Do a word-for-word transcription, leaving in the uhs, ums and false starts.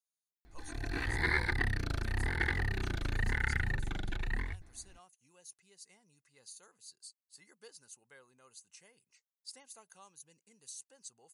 percent off U S P S and U P S services, so your business will barely notice the change. Stamps dot com has been indispensable